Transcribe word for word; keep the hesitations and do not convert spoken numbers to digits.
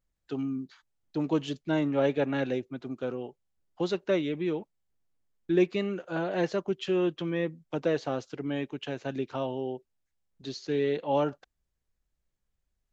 तुम तुमको जितना एंजॉय करना है लाइफ में तुम करो, हो सकता है ये भी हो। लेकिन ऐसा कुछ तुम्हें पता है शास्त्र में कुछ ऐसा लिखा हो जिससे और